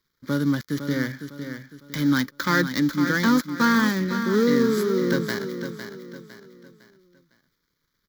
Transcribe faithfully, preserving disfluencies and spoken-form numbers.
brother, my sister, and like cards and some drinks. Oh, fun. Is the best, the best.